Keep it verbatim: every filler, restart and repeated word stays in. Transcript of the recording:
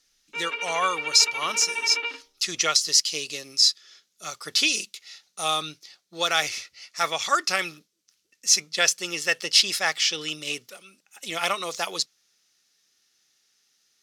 there are responses to Justice Kagan's uh, critique. Um, what I have a hard time suggesting is that the chief actually made them. You know, I don't know if that was